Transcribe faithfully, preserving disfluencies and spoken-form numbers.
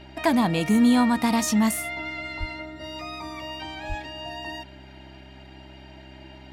かな恵みをもたらします。